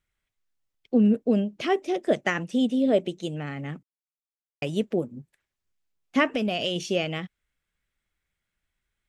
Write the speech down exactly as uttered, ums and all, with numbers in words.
อุ่นอุ่นถ้าถ้าเกิดตามที่ที่เคยไปกินมานะแต่ญี่ปุ่น ถ้าเป็นในเอเชียนะ